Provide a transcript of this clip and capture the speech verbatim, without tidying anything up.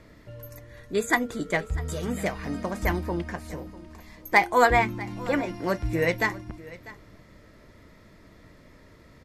你身體就減少很多傷風咳嗽。第二呢，因為我覺得